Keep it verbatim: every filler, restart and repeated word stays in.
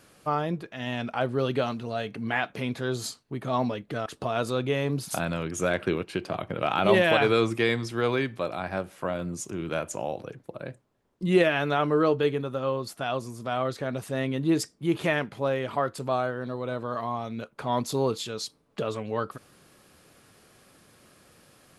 mind, and I've really gone to like map painters, we call them, like uh, Plaza games. I know exactly what you're talking about. I don't yeah. play those games really, but I have friends who that's all they play. Yeah, and I'm a real big into those thousands of hours kind of thing, and you just you can't play Hearts of Iron or whatever on console. It just doesn't work.